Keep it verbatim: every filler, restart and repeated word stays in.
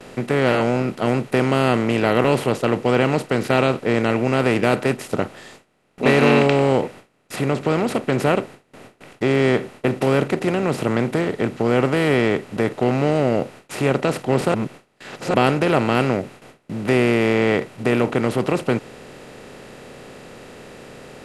a un, a un tema milagroso, hasta lo podríamos pensar en alguna deidad extra. Pero uh-huh. si nos podemos a pensar, eh, el poder que tiene nuestra mente, el poder de, de cómo ciertas cosas van de la mano de, de lo que nosotros pensamos.